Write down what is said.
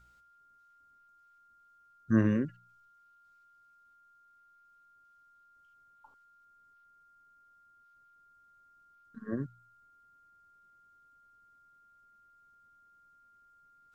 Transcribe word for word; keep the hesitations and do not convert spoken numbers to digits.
हम्म। हम्म।